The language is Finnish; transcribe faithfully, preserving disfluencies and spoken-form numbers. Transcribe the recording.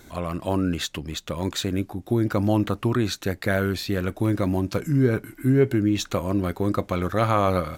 alan onnistumista? Onko se niin kuin, kuinka monta turistia käy siellä, kuinka monta yö, yöpymistä on vai kuinka paljon rahaa